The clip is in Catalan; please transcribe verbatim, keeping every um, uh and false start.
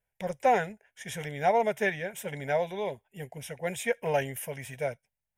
Per tant, si s'eliminava la matèria, s'eliminava el dolor i, en conseqüència, la infelicitat.